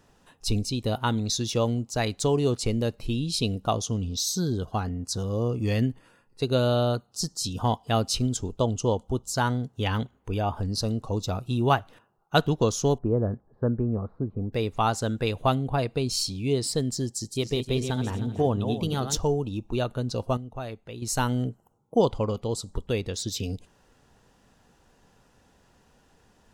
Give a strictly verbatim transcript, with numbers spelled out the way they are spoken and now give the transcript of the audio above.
请记得阿明师兄在周六前的提醒，告诉你事缓则圆，这个自己、哦、要清楚动作，不张扬，不要横生口角意外。而如果说别人身边有事情被发生，被欢快，被喜悦，甚至直接被悲伤难过，你一定要抽离，不要跟着欢快悲伤过头的，都是不对的事情。